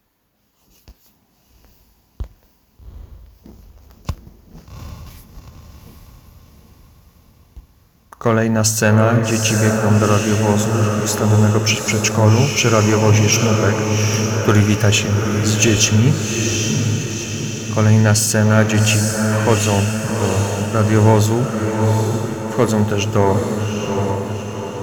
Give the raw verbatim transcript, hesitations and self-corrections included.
Kolejna scena. Dzieci biegną do radiowozu ustawionego przy przedszkolu. Przy radiowozie Sznurek, który wita się z dziećmi. Kolejna scena. Dzieci wchodzą do radiowozu. Wchodzą też do